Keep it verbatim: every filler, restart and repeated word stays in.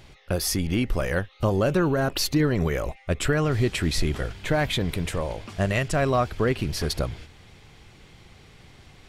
a C D player, a leather-wrapped steering wheel, a trailer hitch receiver, traction control, an anti-lock braking system.